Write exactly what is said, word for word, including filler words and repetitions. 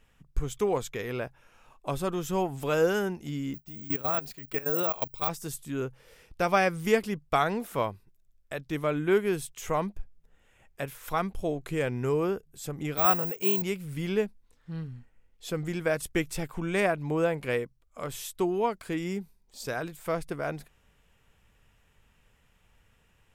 på stor skala. Og så du så vreden i de iranske gader og præstestyret. Der var jeg virkelig bange for, at det var lykkedes Trump at fremprovokere noget, som iranerne egentlig ikke ville, mm. som ville være et spektakulært modangreb og store krige, særligt første verdenskrig.